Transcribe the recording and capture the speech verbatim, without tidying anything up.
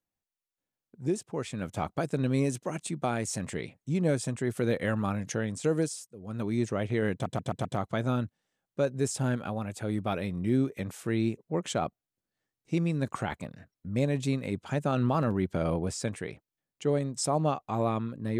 This portion of Talk Python to Me is brought to you by Sentry. You know Sentry for their error monitoring service, the one that we use right here at Talk, Talk, Talk, Talk, Talk Python. But this time, I want to tell you about a new and free workshop, Taming the Kraken, Managing a Python Monorepo with Sentry. Join Salma Alam Nayour